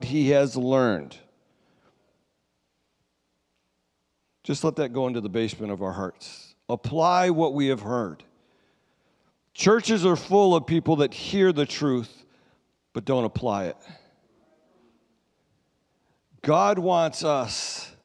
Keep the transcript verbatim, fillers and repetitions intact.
he has learned. Just let that go into the basement of our hearts. Apply what we have heard. Churches are full of people that hear the truth but don't apply it. God wants us